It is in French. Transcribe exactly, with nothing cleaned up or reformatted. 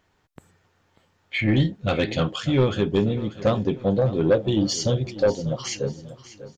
Puis avec un prieuré bénédictin dépendant de l'abbaye Saint-Victor de Marseille.